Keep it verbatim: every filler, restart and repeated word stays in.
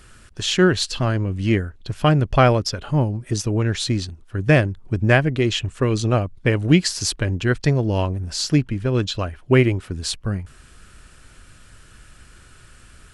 The surest time of year to find the pilots at home is the winter season, for then, with navigation frozen up, they have weeks to spend drifting along in the sleepy village life, waiting for the spring.